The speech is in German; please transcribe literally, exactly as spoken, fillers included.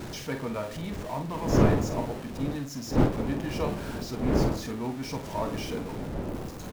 spekulativ, andererseits aber bedienen sie sich politischer sowie soziologischer Fragestellungen.